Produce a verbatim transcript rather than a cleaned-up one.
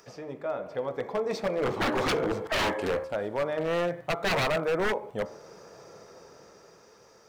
있으니까 제가 봤을 때 컨디셔닝을 바꿔볼게요. 자, 이번에는 아까 말한 대로 옆